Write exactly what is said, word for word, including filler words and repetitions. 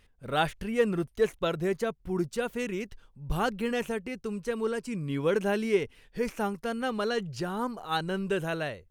राष्ट्रीय नृत्य स्पर्धेच्या पुढच्या फेरीत भाग घेण्यासाठी तुमच्या मुलाची निवड झालीये हे सांगताना मला जाम आनंद झालाय.